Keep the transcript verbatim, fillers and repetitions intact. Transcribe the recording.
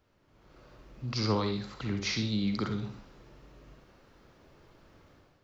джой включи игры